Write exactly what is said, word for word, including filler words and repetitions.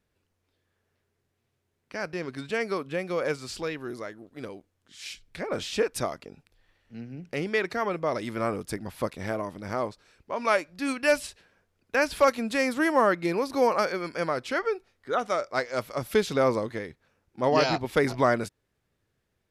God damn it, because Django, Django as the slaver is like, you know, sh kind of shit talking. Mm-hmm. And he made a comment about like, even I don't take my fucking hat off in the house. But I'm like, dude, that's that's fucking James Remar again. What's going on? Am, am I tripping? Because I thought like officially I was like, okay, my white yeah. people face blindness.